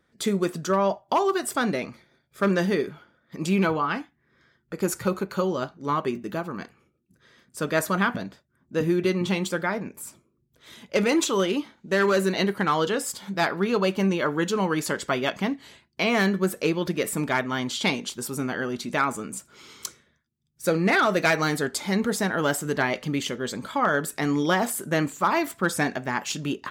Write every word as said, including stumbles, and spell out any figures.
to withdraw all of its funding from The W H O. And do you know why? Because Coca-Cola lobbied the government. So guess what happened? The W H O didn't change their guidance. Eventually, there was an endocrinologist that reawakened the original research by Yudkin and was able to get some guidelines changed. This was in the early two thousands. So now the guidelines are ten percent or less of the diet can be sugars and carbs, and less than five percent of that should be